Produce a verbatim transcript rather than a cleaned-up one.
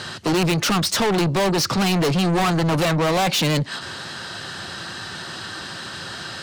believing Trump's totally bogus claim that he won the November election. And